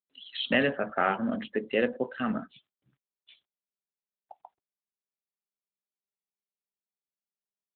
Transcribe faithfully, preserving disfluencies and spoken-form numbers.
schnelle Verfahren und spezielle Programme.